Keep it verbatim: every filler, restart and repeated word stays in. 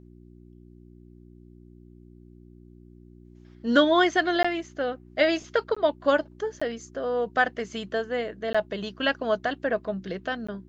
No, esa no la he visto. He visto como cortos, he visto partecitas de, de la película como tal, pero completa no.